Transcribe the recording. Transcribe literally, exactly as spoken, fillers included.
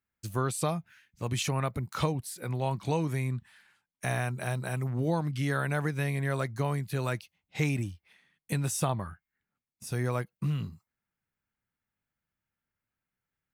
versa. They'll be showing up in coats and long clothing and and and warm gear and everything, and you're like going to like Haiti in the summer. So you're like, mm.